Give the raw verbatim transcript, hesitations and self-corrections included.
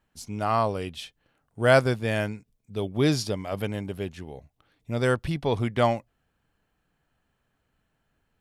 knowledge rather than the wisdom of an individual. You know, there are people who don't